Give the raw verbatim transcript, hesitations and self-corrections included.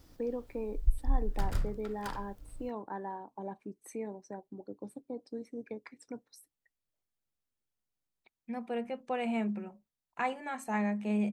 pero que salta desde la acción a la, a la ficción, o sea, como que cosas que tú dices que, que eso no es posible. No, pero es que, por ejemplo, hay una saga que